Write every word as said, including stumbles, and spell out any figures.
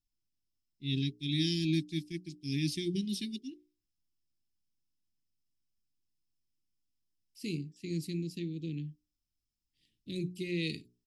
Y en la actualidad el hecho es que todavía sigue viendo sin botones. Sí, siguen siendo seis botones. Aunque